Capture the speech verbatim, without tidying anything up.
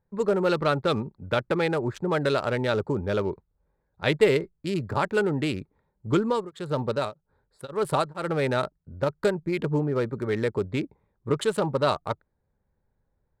తూర్పు కనుమల ప్రాంతం దట్టమైన ఉష్ణమండల అరణ్యాలకు నెలవు, అయితే ఈ ఘాట్ల నుండి గుల్మ వృక్షసంపద సర్వసాధారణమైన దక్కన్ పీఠభూమి వైపుకి వెళ్ళేకొద్దీ వృక్షసంపద అక్కడ.